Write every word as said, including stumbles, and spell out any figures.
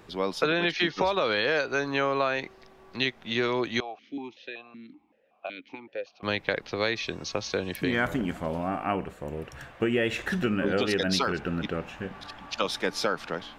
as well. So then if you follow it, then you're like, you, you're, you're forcing uh, Tempest to make activations. That's the only thing. Yeah, I think you follow. I, I would have followed. But yeah, she could have done it we'll earlier, then he could have done the dodge hit. Just get surfed, right?